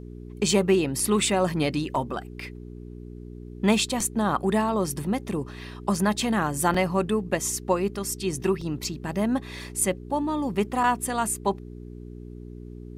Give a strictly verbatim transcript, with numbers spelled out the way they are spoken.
že by jim slušel hnědý oblek. Nešťastná událost v metru, označená za nehodu bez spojitosti s druhým případem, se pomalu vytrácela z pop...